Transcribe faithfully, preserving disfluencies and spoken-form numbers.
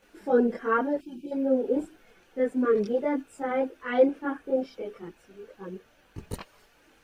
von Kabelverbindungen ist, dass man jederzeit einfach den Stecker ziehen kann.